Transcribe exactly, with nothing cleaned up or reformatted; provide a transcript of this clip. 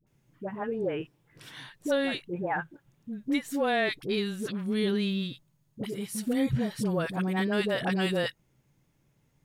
We're having these. So yeah. This work is really, it's very personal work. I mean, I know that, I know that